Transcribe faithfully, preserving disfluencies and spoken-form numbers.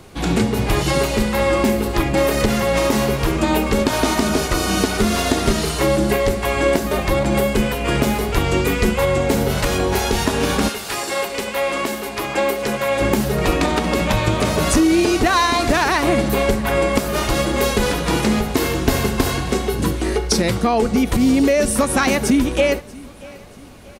Check out the female society. It